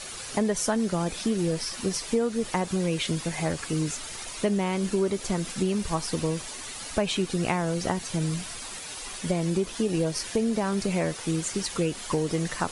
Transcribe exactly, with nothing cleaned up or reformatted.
And the sun god Helios was filled with admiration for Heracles, the man who would attempt the impossible by shooting arrows at him. Then did Helios fling down to Heracles his great golden cup,